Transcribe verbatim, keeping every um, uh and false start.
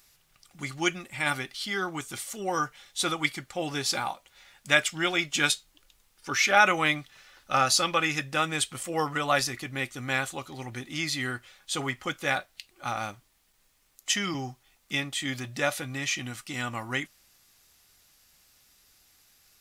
We wouldn't have it here with the four so that we could pull this out. That's really just foreshadowing. Uh, somebody had done this before, realized they could make the math look a little bit easier, so we put that uh, two into the definition of gamma right.